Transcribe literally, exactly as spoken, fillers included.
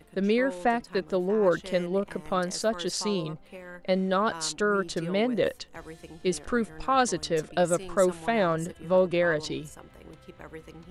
The mere fact that the Lord can look upon such a scene and not stir to mend it is proof positive of a profound vulgarity.